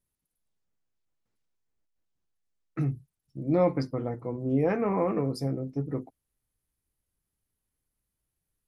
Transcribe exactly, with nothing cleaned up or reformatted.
No, pues por la comida no, no, o sea, no te preocupes.